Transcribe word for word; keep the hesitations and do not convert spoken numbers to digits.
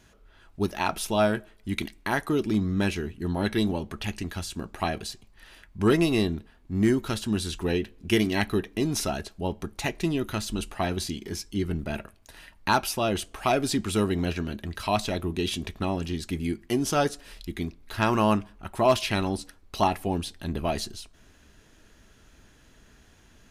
With AppsFlyer, you can accurately measure your marketing while protecting customer privacy. Bringing in new customers is great. Getting accurate insights while protecting your customers' privacy is even better. AppsFlyer's privacy-preserving measurement and cost aggregation technologies give you insights you can count on across channels, platforms, and devices.